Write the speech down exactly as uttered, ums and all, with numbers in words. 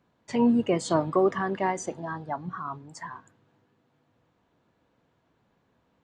青衣嘅上高灘街食晏飲下午茶